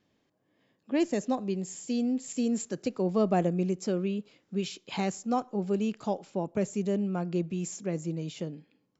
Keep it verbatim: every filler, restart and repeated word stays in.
Grace has not been seen since the takeover by the military, which has not overtly called for President Mugabe's resignation.